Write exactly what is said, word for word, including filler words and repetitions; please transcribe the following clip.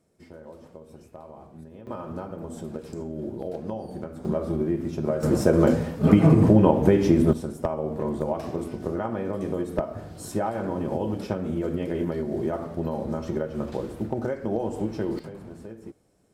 Očito sredstava nema, nadamo se da će u ovom novom financijskom razdoblju dvije tisuće dvadeset sedme biti puno veći iznos sredstava upravo za ovakvu vrstu programa, jer on je doista sjajan, on je odličan i od njega imaju jako puno naših građana korist. Konkretno u ovom slučaju šest mjeseci